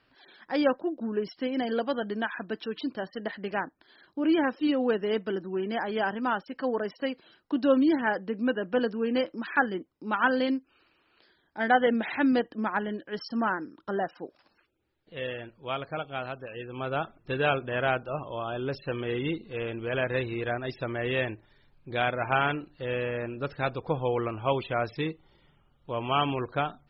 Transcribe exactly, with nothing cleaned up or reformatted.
ayaa ku guulaystay inay labada dhinac xabad joojintaasi dhex dhigaan. wariyaha V O A ee Beledweyne ayaa arrimahaasi ka waraystay gudoomiyaha degmada Beledweyne Maxallin Macallin Arade Maxamed Macallin Cismaan Qalaafo. een waa la kala qaad hadda ciidamada dadaal dheeraad ah oo ay la sameeyay een beelaha reer Hiiraan ay sameeyeen gaar ahaan een dadka hadda ku howlan hawshaasi waa maamulka